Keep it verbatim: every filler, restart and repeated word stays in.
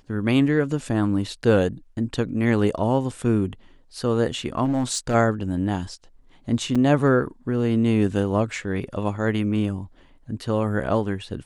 The remainder of the family stood and took nearly all the food, so that she almost starved in the nest, and she never really knew the luxury of a hearty meal until her elders had